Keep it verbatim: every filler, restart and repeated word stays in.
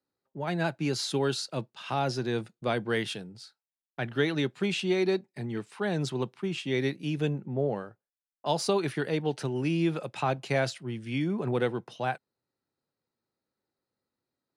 Why not be a source of positive vibrations? I'd greatly appreciate it, and your friends will appreciate it even more. Also, if you're able to leave a podcast review on whatever platform